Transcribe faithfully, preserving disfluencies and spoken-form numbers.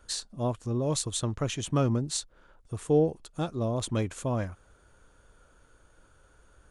After the loss of some precious moments, the fort at last made fire.